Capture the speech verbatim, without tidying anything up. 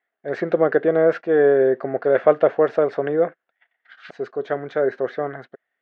El síntoma que tiene es que como que le falta fuerza al sonido, se escucha mucha distorsión.